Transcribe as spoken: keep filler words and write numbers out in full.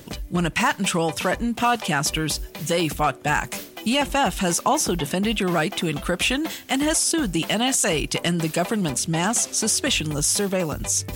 When a patent troll threatened podcasters, they fought back. E F F has also defended your right to encryption and has sued the N S A to end the government's mass, suspicionless surveillance.